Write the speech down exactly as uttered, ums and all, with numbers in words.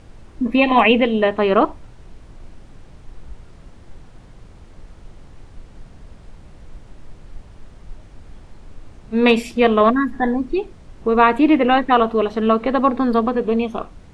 وفيها مواعيد الطيارات. ماشي، يلا وانا هستناكي. وابعتيلي دلوقتي على طول عشان لو كده برضو نظبط الدنيا سوا.